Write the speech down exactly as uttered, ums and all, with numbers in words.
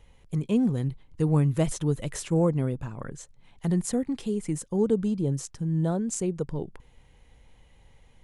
In England, they were invested with extraordinary powers, and in certain cases owed obedience to none save the Pope.